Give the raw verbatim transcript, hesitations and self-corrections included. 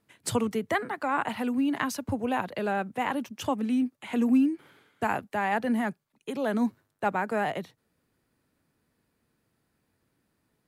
Tror du, det er den, der gør, at Halloween er så populært? Eller hvad er det, du tror ved lige Halloween, der, der er den her et eller andet, der bare gør, at...